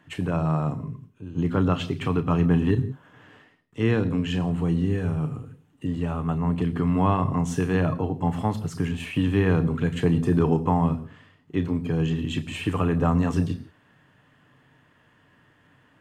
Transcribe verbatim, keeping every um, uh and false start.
études à l'école d'architecture de Paris-Belleville. Et euh, donc j'ai envoyé, euh, il y a maintenant quelques mois, un C V à Europe en France parce que je suivais euh, donc l'actualité d'Europe en, euh, et donc euh, j'ai, j'ai pu suivre les dernières éditions.